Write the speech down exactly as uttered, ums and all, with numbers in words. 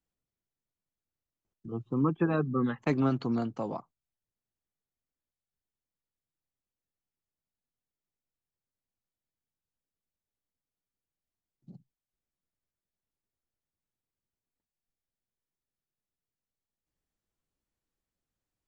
بس الماتش ده هيبقى محتاج مان تو مان طبعا.